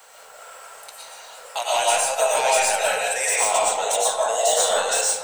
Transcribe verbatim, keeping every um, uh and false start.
Unless otherwise noted, these hospitals are full service